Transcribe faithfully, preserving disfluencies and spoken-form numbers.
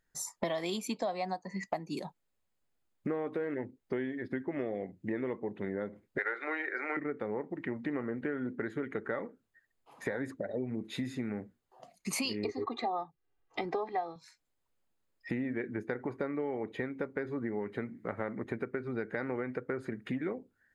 Pero de ahí sí todavía no te has expandido. No, todavía no. Estoy, estoy como viendo la oportunidad. Pero es muy, es muy retador porque últimamente el precio del cacao se ha disparado muchísimo. Sí, Eh, eso he escuchado. En todos lados. sí, de, de estar costando ochenta pesos, digo, ochenta, ajá, ochenta pesos de acá, noventa pesos el kilo,